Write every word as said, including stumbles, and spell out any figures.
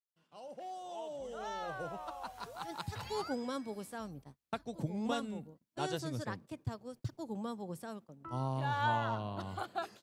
탁구 공만 보고 싸웁니다. 탁구 공만 보고. 효연 선수 라켓하고 탁구 공만 보고 싸울 겁니다. 아